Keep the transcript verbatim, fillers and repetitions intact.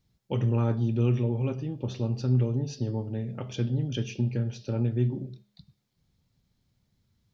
Od mládí byl dlouholetým poslancem Dolní sněmovny a předním řečníkem strany Whigů.